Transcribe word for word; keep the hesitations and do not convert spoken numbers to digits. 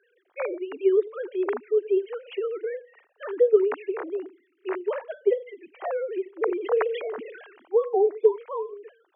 A video conceiving footage of children undergoing training in what appears to be terrorist military camps were also found.